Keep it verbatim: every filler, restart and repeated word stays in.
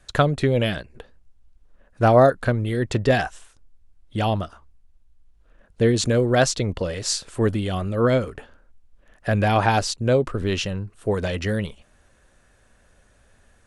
has come to an end. Thou art come near to death, Yama. There is no resting place for thee on the road, and thou hast no provision for thy journey.